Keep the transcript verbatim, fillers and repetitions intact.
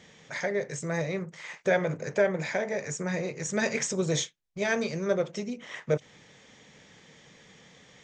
حاجة اسمها إيه، تعمل تعمل حاجة اسمها إيه، اسمها exposition. يعني إن أنا بابتدي